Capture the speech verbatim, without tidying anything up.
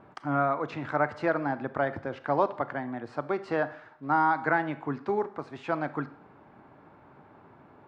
очень характерное для проекта «Эшколот», по крайней мере, событие на грани культур, посвященное культуре